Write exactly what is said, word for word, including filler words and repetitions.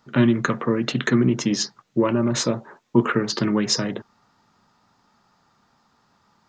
Unincorporated communities: Wanamassa, Oakhurst, and Wayside.